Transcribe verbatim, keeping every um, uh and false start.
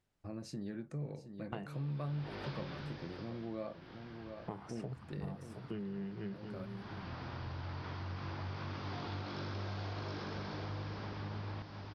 話によると、なんか看板とかも結構日本語が多くて、なんか